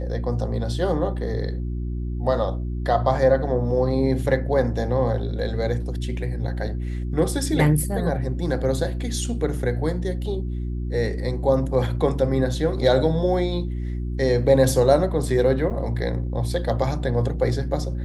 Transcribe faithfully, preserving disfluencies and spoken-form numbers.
de contaminación, ¿no? Que, bueno, capaz era como muy frecuente, ¿no? El, el ver estos chicles en la calle. No sé si les pasa en Lanzado. Argentina, pero sabes que es súper frecuente aquí eh, en cuanto a contaminación y algo muy eh, venezolano, considero yo, aunque no sé, capaz hasta en otros países pasa.